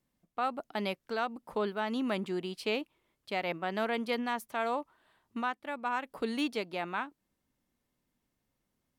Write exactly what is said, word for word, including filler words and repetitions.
pub અને club ખોલવાની મંજૂરી છે, જ્યારે મનોરંજનના સ્થળો માત્ર બહાર ખુલ્લી જગ્યામાં